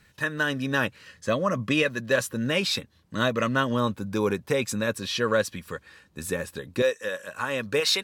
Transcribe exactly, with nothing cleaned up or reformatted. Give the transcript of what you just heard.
ten ninety-nine. So I want to be at the destination, all right, but I'm not willing to do what it takes, and that's a sure recipe for disaster. Good, uh, high ambition,